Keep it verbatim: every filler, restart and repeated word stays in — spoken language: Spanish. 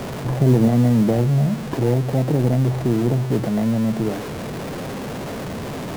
El enano Inverno creó cuatro grandes figuras de tamaño natural.